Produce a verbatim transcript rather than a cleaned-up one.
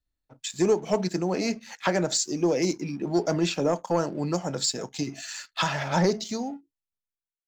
بتديله بحجه ان هو ايه حاجه نفس اللي هو ايه اللي هو ماليش علاقه والناحيه النفسيه اوكي هيت يو